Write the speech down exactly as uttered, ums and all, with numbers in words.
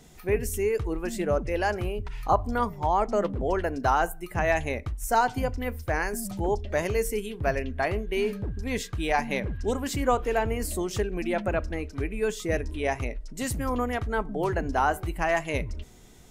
फिर से उर्वशी रौतेला ने अपना हॉट और बोल्ड अंदाज दिखाया है, साथ ही अपने फैंस को पहले से ही वैलेंटाइन डे विश किया है। उर्वशी रौतेला ने सोशल मीडिया पर अपना एक वीडियो शेयर किया है जिसमें उन्होंने अपना बोल्ड अंदाज दिखाया है।